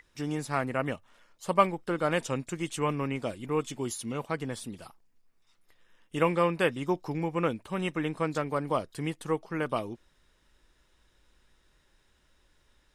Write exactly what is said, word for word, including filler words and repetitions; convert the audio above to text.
중인 사안이라며 서방국들 간의 전투기 지원 논의가 이루어지고 있음을 확인했습니다. 이런 가운데 미국 국무부는 토니 블링컨 장관과 드미트로 쿨레바